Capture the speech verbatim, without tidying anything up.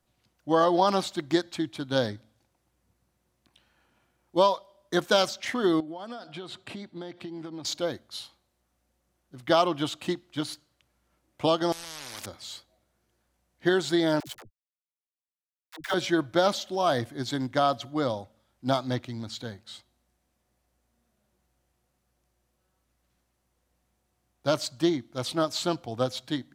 where I want us to get to today. Well, if that's true, why not just keep making the mistakes? If God will just keep just plugging along with us. Here's the answer. Because your best life is in God's will, not making mistakes. That's deep. That's not simple. That's deep.